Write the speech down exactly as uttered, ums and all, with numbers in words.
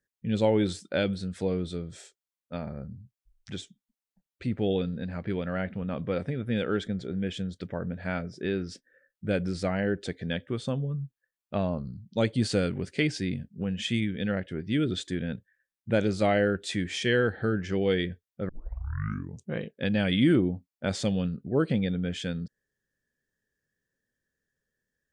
you know, there's always ebbs and flows of uh, just people and, and how people interact and whatnot. But I think the thing that Erskine's admissions department has is that desire to connect with someone. Um, like you said with Casey, when she interacted with you as a student, that desire to share her joy of right. And now you, as someone working in admissions,